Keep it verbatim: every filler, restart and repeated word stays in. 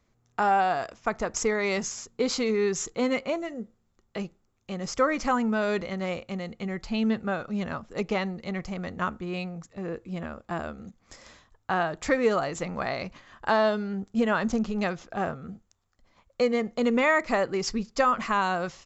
uh, fucked up serious issues in a, in a in a storytelling mode, in a in an entertainment mode. You know, again, entertainment not being uh, you know um, a trivializing way. Um, you know, I'm thinking of um, in in America at least, we don't have